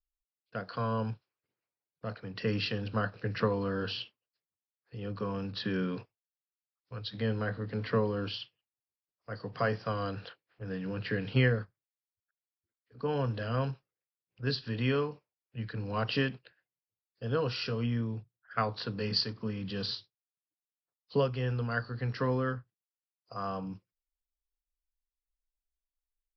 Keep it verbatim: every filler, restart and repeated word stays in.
dot com, documentations, microcontrollers, and you'll go into, once again, microcontrollers, MicroPython, and then once you're in here, you go on down. This video, you can watch it, and it'll show you how to basically just plug in the microcontroller. Um,